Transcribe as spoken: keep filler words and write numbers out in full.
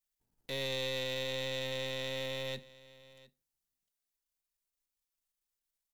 えー